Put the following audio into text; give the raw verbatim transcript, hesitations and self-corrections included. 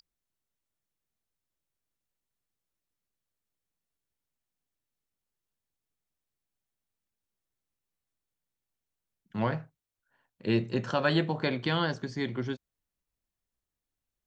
Ouais. Et, et travailler pour quelqu'un, est-ce que c'est quelque chose...